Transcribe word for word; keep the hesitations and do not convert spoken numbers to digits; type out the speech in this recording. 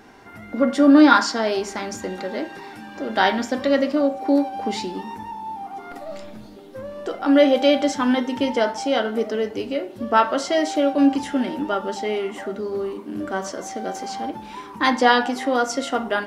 ওর জন্যই আসা এই সায়েন্স সেন্টারে। তো ডাইনোসরটাকে দেখে ও খুব খুশি। তো আমরা হেঁটে হেঁটে সামনের দিকে যাচ্ছি আর ভেতরের দিকে। বাঁ পাশে সেরকম কিছু নেই, বাঁ পাশে শুধু ওই গাছ আছে, গাছের সারি, আর যা কিছু আছে সব ডান